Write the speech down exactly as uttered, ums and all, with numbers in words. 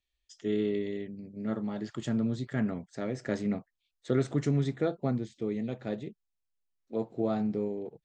Este, normal, escuchando música, no, ¿sabes? Casi no. Solo escucho música cuando estoy en la calle o cuando